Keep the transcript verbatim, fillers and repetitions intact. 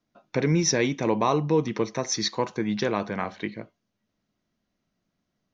Permise a Italo Balbo di portarsi scorte di gelato in Africa.